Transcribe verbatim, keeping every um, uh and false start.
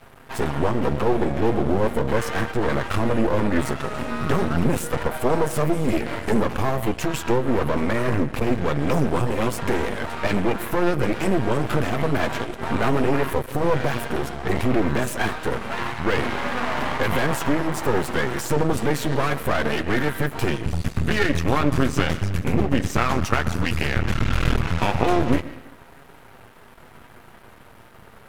Won the Golden Globe Award for Best Actor in a Comedy or Musical. Don't miss the performance of the year in the powerful true story of a man who played what no one else dared and went further than anyone could have imagined. Nominated for four BAFTAs, including Best Actor, Ray. Advanced screenings Thursday, cinemas nationwide Friday, rated fifteen. V H one presents Movie Soundtracks Weekend. A whole week.